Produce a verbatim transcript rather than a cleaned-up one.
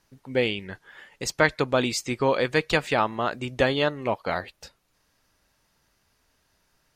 Bane, esperto balistico e vecchia fiamma di Diane Lockhart.